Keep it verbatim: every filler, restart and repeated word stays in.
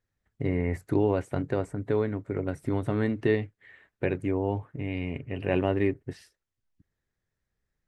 Eh, estuvo bastante, bastante bueno, pero lastimosamente perdió eh, el Real Madrid. Pues